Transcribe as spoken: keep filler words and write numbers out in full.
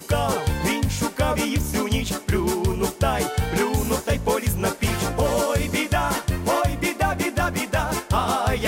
Шукав, він шукав її всю ніч, плюнув та й, плюнув та й поліз на піч. Ой, біда, ой, біда, біда, біда, а я